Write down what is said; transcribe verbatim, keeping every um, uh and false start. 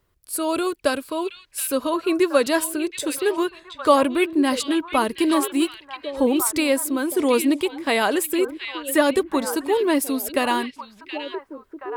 ژورو طرفو سٕہو ہنٛد وجہ سۭتۍ چھس نہٕ بہٕ کاربیٹ نیشنل پارکہِ نزدیک ہوم سٹے یس منٛز روزنہٕ کہ خیالہٕ سۭتۍ زیادٕ پرسکون محسوس کران۔